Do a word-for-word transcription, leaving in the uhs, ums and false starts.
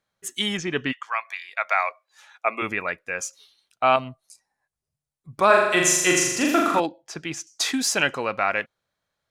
it's easy to be grumpy about a movie like this. Um, but it's it's difficult to be too cynical about it.